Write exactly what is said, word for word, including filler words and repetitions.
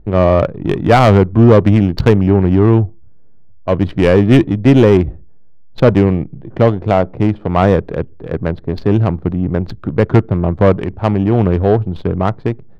Og jeg, jeg har hørt bud op i helt tre millioner euro. Og hvis vi er i det, i det lag, så er det jo en klokkeklar case for mig, at, at, at man skal sælge ham, fordi man, hvad købte man for et, et par millioner i Horsens uh, max, ikke?